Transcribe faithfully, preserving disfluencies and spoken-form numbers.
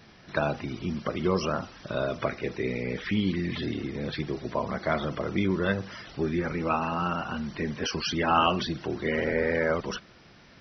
imperiosa eh, perquè té fills i necessita ocupar una casa per viure, podria arribar a ententes socials i poder pues,